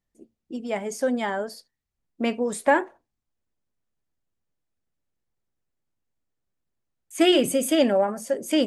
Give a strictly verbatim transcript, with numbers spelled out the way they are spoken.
y viajes soñados. Me gusta. Sí, sí, sí, no vamos, a- sí,